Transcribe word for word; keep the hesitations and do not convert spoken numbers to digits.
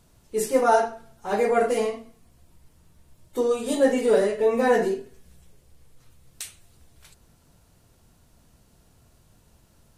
इसके बाद आगे बढ़ते हैं तो ये नदी जो है गंगा नदी,